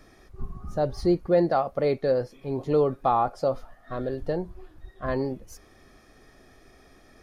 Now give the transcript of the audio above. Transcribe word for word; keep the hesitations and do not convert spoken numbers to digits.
Subsequent operators include parts of Hamilton and